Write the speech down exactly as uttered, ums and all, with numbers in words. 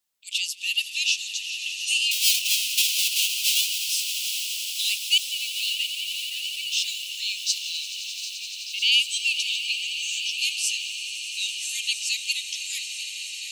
which is beneficial to the leaves. I think we got a interesting show for you today. Today we'll be talking to Marge Gibson, founder and executive director